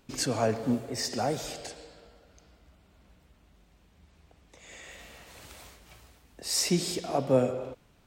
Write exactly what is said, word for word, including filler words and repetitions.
zu halten ist leicht. Sich aber